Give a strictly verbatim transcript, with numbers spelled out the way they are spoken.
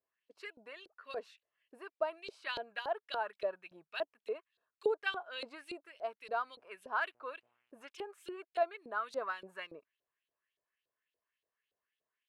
مےٚ چھ دل خۄش ز پننہ شاندار کارکردگی پتہٕ تہ کوتاہ عاجزی تہٕ احترامک اظہار کوٚر زٹھین سۭتۍ تمہ نوجوان زنہِ۔